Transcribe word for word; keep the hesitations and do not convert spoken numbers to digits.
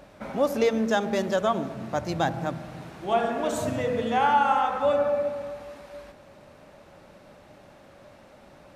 มุสลิมจำเป็นจะต้องปฏิบัติครับวัลมุสลิมลาบุด